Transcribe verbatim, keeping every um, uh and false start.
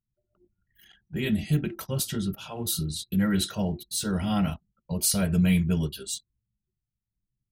They inhabit clusters of houses in areas called "serhana" outside the main villages.